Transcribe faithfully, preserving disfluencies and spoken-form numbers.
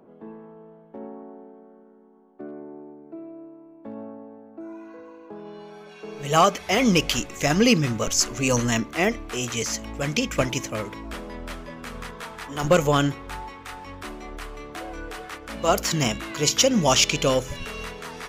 Milad and Nikki family members, real name and ages twenty twenty-three. Number one. Birth name Christian Washkitov.